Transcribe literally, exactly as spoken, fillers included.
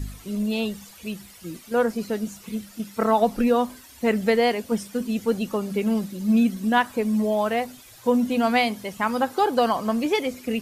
i miei iscritti, loro si sono iscritti proprio per vedere questo tipo di contenuti. Midna che muore continuamente, siamo d'accordo o no? Non vi siete iscritti